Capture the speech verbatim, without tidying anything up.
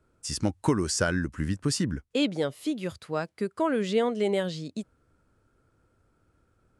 Investissement colossal le plus vite possible. Eh bien, figure-toi que quand le géant de l'énergie